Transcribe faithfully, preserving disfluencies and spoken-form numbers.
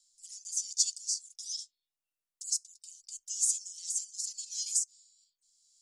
Grandes ya, chicos, ¿por qué? Pues porque lo que dicen y hacen los animales